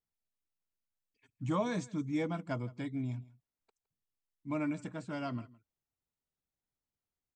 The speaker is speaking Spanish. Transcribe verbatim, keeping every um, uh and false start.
Yo estudié mercadotecnia. Bueno, en este caso era mer-